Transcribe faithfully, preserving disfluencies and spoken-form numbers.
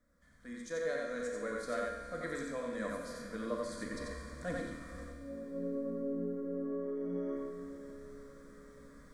Please check out the rest of the website. I'll give us a call in the office. We'd love to speak to you. Thank you.